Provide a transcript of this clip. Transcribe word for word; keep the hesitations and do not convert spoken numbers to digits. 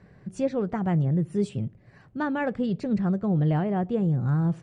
接受了大半年的咨询，慢慢的可以正常的跟我们聊一聊电影啊，